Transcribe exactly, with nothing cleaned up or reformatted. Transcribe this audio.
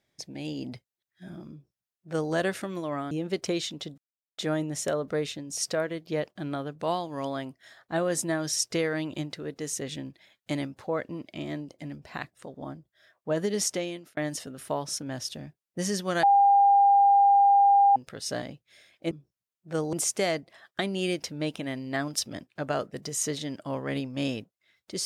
it's made. Um, the letter from Laurent, the invitation to join the celebration, started yet another ball rolling. I was now staring into a decision, an important and an impactful one, whether to stay in France for the fall semester. This is what I per se. In the, instead, I needed to make an announcement about the decision already made.